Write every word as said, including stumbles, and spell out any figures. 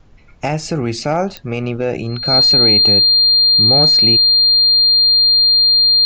As a result, many were incarcerated, mostly